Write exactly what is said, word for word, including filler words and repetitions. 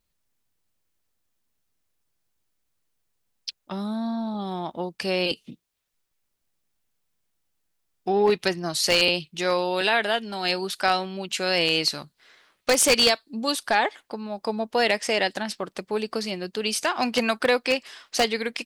Ah, ok. Uy, pues no sé, yo la verdad no he buscado mucho de eso. Pues sería buscar cómo, cómo poder acceder al transporte público siendo turista, aunque no creo que, o sea, yo creo que